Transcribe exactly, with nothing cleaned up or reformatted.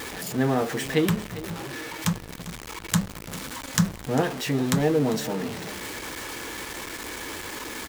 And then when I push P, alright, tune random ones for me.